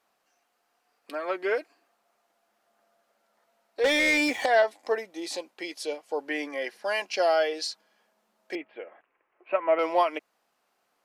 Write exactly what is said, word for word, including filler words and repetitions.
That look good? They have pretty decent pizza for being a franchise pizza. Something I've been wanting to